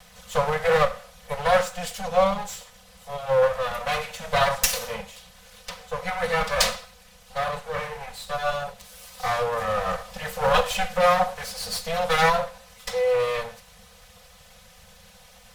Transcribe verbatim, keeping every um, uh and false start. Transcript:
So we're going to enlarge these two holes for uh, ninety-two thousandths of an inch. So here we have a, now let's go ahead and install our uh, three four upshift valve. This is a steel valve, and